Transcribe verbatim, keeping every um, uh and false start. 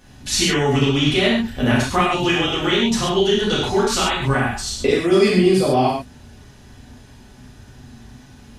See her over the weekend, and that's probably when the rain tumbled into the courtside grass. It really means a lot.